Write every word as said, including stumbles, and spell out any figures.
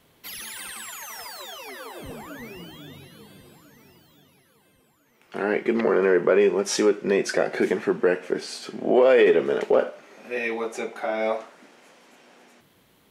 Alright, good morning everybody. Let's see what Nate's got cooking for breakfast. Wait a minute, what? Hey, what's up, Kyle?